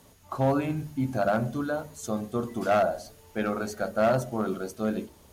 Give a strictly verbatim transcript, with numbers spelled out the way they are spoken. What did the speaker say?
Colin y Tarántula son torturadas, pero rescatadas por el resto del equipo.